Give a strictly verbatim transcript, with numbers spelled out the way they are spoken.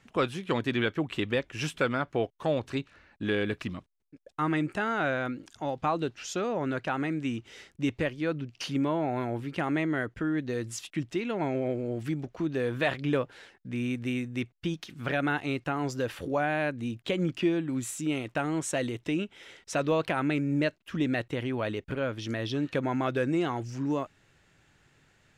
produits qui ont été développés au Québec justement pour contrer le, le climat. En même temps, euh, on parle de tout ça. On a quand même des, des périodes où le climat, on, on vit quand même un peu de difficultés. Là. On, on vit beaucoup de verglas, des, des, des pics vraiment intenses de froid, des canicules aussi intenses à l'été. Ça doit quand même mettre tous les matériaux à l'épreuve. J'imagine qu'à un moment donné, en vouloir...